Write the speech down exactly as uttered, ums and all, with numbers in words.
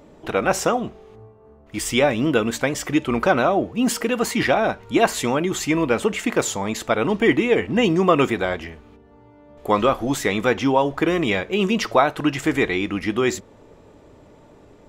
outra nação. E se ainda não está inscrito no canal, inscreva-se já e acione o sino das notificações para não perder nenhuma novidade. Quando a Rússia invadiu a Ucrânia em vinte e quatro de fevereiro de dois mil